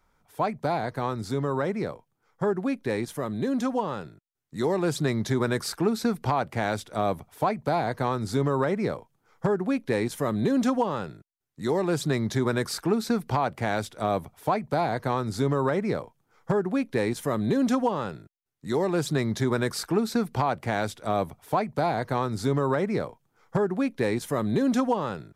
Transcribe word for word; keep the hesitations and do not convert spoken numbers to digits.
Fight Back on Zoomer Radio. Heard weekdays from noon to one. You're listening to an exclusive podcast of Fight Back on Zoomer Radio. Heard weekdays from noon to one. You're listening to an exclusive podcast of Fight Back on Zoomer Radio. Heard weekdays from noon to one. You're listening to an exclusive podcast of Fight Back on Zoomer Radio. Heard weekdays from noon to one.